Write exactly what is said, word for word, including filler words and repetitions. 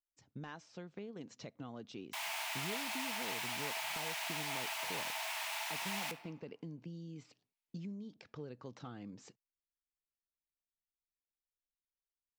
mass surveillance technologies will be heard in Europe's highest human rights court. I can't help but think that in these unique political times,